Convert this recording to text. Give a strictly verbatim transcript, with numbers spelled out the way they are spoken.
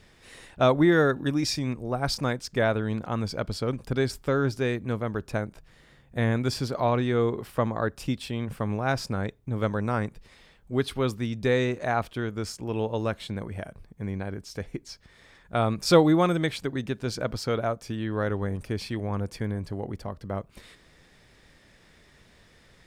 Uh, we are releasing last night's gathering on this episode. Today's Thursday, November tenth, and this is audio from our teaching from last night, November ninth, which was the day after this little election that we had in the United States. Um, so we wanted to make sure that we get this episode out to you right away in case you want to tune into what we talked about.